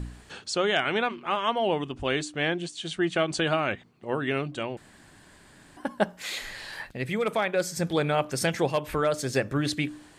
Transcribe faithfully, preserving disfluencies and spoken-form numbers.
So yeah, I mean, I'm I'm all over the place, man. Just just reach out and say hi, or you know, don't. And if you want to find us, simple enough. The central hub for us is at brew speak